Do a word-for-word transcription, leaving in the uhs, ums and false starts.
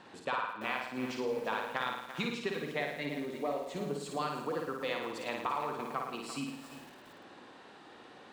It's mass mutual dot com. Huge tip of the cap thank you as well to the Swan and Whitaker families and Bowers and Company Seat